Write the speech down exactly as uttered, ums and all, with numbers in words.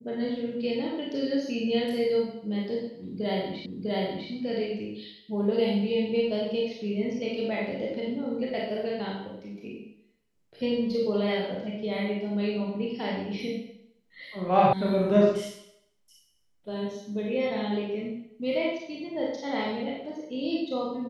पढ़ना शुरू किया ना, फिर तो जो सीनियर थे, जो मैं तो ग्रेजुएशन कर रही थी, वो लोग एमबीए एमबीए करके एक्सपीरियंस लेके बैठे थे, फिर मैं उनके टक्कर का काम करती थी। फिर मुझे बोला जाता था कि यार ये तो हमारी नौकरी खा रही है। वाह, हाँ। जबरदस्त। बस बढ़िया रहा, लेकिन मेरा एक्सपीरियंस अच्छा रहा है। मेरा बस एक जॉब में